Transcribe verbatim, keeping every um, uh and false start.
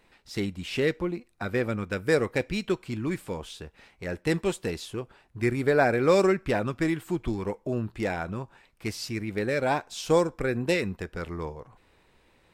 se i discepoli avevano davvero capito chi lui fosse e al tempo stesso di rivelare loro il piano per il futuro, un piano che si rivelerà sorprendente per loro.